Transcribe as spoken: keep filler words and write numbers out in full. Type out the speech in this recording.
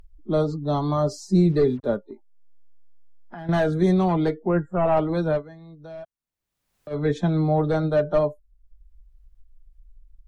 plus gamma C delta T. And as we know, liquids are always having the coefficient more than that of